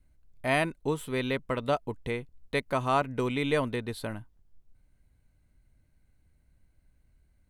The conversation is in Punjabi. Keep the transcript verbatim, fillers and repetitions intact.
ਐਨ ਉਸ ਵੇਲੇ ਪੜਦਾ ਉੱਠੇ ਤੇ ਕਹਾਰ ਡੋਲੀ ਲਿਆਉਂਦੇ ਦਿਸਣ.